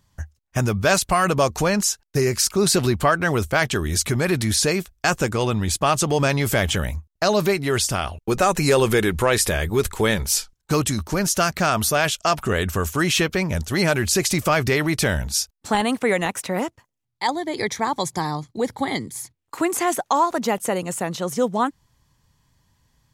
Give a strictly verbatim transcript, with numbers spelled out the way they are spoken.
And the best part about Quince, they exclusively partner with factories committed to safe, ethical, and responsible manufacturing. Elevate your style without the elevated price tag with Quince. Go to quince.com slash upgrade for free shipping and three sixty-five day returns. Planning for your next trip? Elevate your travel style with Quince. Quince has all the jet-setting essentials you'll want.